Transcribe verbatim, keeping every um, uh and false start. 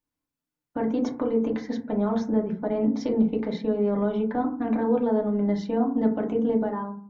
Partits polítics espanyols de diferent significació ideològica han rebut la denominació de Partit Liberal.